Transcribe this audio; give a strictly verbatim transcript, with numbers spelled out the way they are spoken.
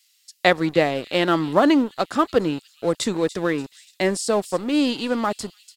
every day, and I'm running a company or two or three. And so for me, even my t-